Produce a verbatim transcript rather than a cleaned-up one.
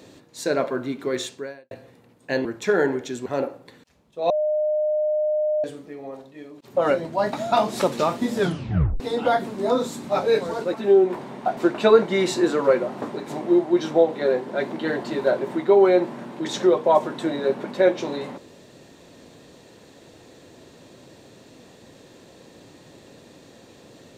set up our decoy spread, and return, which is hunt them. So all is what they want to do. All right. White House. What's up, Doc? He said came back from the other side. Like the noon for killing geese is a write-off. Like we, we just won't get in. I can guarantee you that. If we go in, we screw up opportunity that potentially.